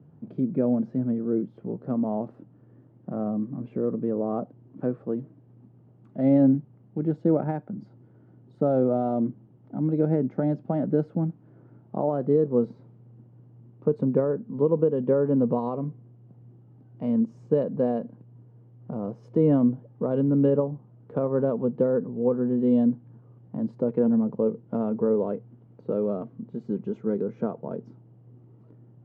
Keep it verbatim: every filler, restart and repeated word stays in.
and keep going to see how many roots will come off. Um, I'm sure it'll be a lot, hopefully. And we'll just see what happens. So um, I'm going to go ahead and transplant this one. All I did was put some dirt, a little bit of dirt in the bottom, and set that uh, stem right in the middle, covered up with dirt, watered it in, and stuck it under my glow, uh, grow light. So uh, this is just regular shop lights.